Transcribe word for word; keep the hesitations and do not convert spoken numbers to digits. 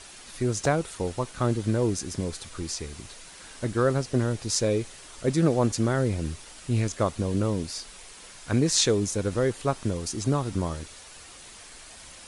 feels doubtful what kind of nose is most appreciated. A girl has been heard to say, "I do not want to marry him, he has got no nose." And this shows that a very flat nose is not admired.